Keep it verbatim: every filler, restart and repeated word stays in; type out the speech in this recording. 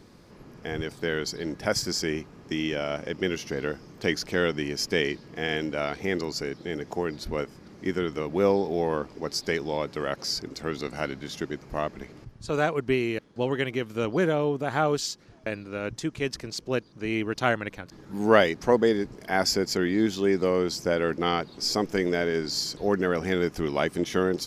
And if there's intestacy, the uh, administrator takes care of the estate and uh, handles it in accordance with either the will or what state law directs in terms of how to distribute the property. So that would be, well, we're going to give the widow the house and the two kids can split the retirement account. Right. Probated assets are usually those that are not something that is ordinarily handled through life insurance.